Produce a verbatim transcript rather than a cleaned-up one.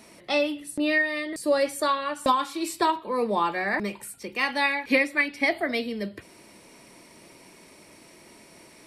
eggs, mirin, soy sauce, dashi stock or water mixed together. Here's my tip for making the